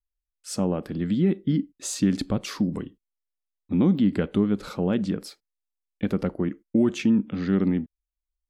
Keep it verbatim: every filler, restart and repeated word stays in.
салат оливье и сельдь под шубой. Многие готовят холодец. Это такой очень жирный